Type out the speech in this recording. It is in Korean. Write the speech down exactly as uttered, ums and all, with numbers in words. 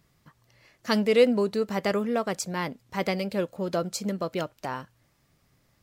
강들은 모두 바다로 흘러가지만 바다는 결코 넘치는 법이 없다.